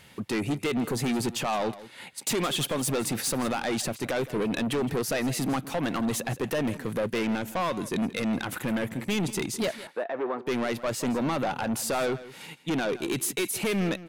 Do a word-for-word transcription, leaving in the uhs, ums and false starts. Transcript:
do. He didn't because he was a child. It's too much responsibility for someone of that age to have to go through. And, and Jordan Peele's saying, this is my comment on this epidemic of there being no fathers in, in African-American communities. Yep. That everyone's being raised by a single mother. And so, you know, it's it's him